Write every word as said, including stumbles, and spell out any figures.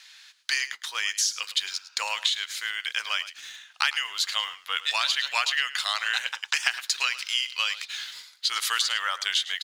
big plates of just dog shit food, and like I knew it was coming, but watching watching O'Connor have to like eat like so the first night we're out there, she makes